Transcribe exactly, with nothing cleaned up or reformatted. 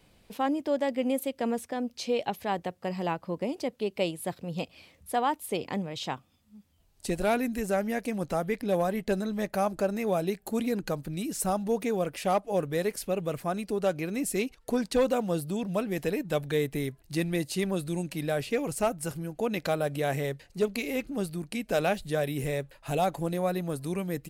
तूफानी तोदा गिरने से कम से कम छह अफराद दबकर हलाक हो गए जबकि कई जख्मी हैं। सवात से अनवर शाह। चित्राल इंतजामिया के मुताबिक लवारी टनल में काम करने वाली कुरियन कंपनी सांबो के वर्कशॉप और बैरिक्स पर बर्फानी तोदा गिरने से कुल चौदह मजदूर मलबे तले दब गए थे, जिनमें छह मजदूरों की लाशें और सात जख्मियों को निकाला गया है, जबकि एक मजदूर की तलाश जारी है। हलाक होने वाले मजदूरों में